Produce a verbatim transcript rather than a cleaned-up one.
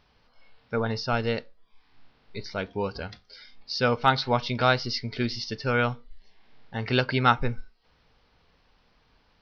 but when inside it, it's like water. So thanks for watching, guys. This concludes this tutorial, and good luck with your mapping.